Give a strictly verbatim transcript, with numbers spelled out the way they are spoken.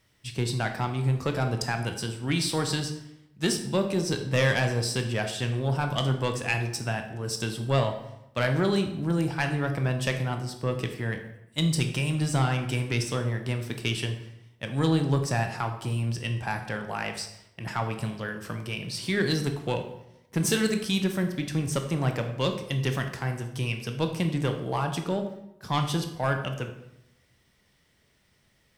education dot com, you can click on the tab that says resources. This book is there as a suggestion. We'll have other books added to that list as well. But I really, really highly recommend checking out this book if you're into game design, game-based learning, or gamification. It really looks at how games impact our lives and how we can learn from games. Here is the quote. Consider the key difference between something like a book and different kinds of games. A book can do the logical, conscious part of the